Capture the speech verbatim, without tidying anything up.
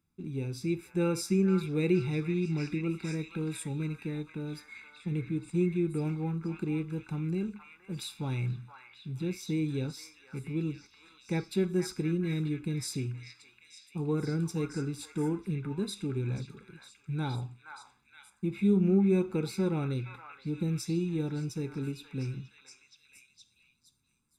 Yes, if the scene is very heavy, multiple characters, so many characters, and if you think you don't want to create the thumbnail, it's fine. Just say yes, it will capture the screen and you can see our run cycle is stored into the studio libraries. Now, if you move your cursor on it, you can see your run cycle is playing.